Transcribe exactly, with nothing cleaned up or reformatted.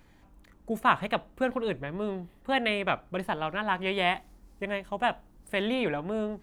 กูฝากให้กับเพื่อนคนอื่นไหมมึงเพื่อนในแบบบริษัทเราน่ารักเยอะแยะยังไงเขาแบบเฟรนลี่อยู่แล้วมึง